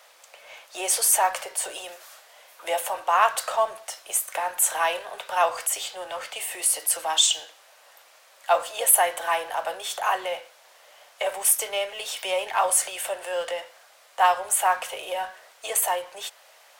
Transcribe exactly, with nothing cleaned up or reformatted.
Jesus sagte zu ihm: Wer vom Bad kommt, ist ganz rein und braucht sich nur noch die Füße zu waschen. Auch ihr seid rein, aber nicht alle. Er wusste nämlich, wer ihn ausliefern würde. Darum sagte er: Ihr seid nicht